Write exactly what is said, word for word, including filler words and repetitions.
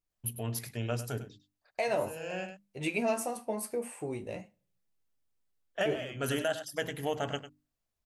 Os pontos que tem bastante. É, Mas não. é. Eu digo em relação aos pontos que eu fui, né? Que eu, É, mas eu ainda acho que você vai ter que voltar para